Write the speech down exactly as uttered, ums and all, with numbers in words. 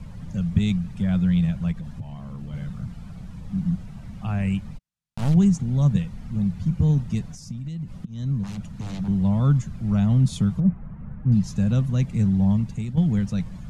a big gathering at like a bar or whatever, mm-hmm. I always love it when people get seated in like a large round circle instead of like a long table where it's like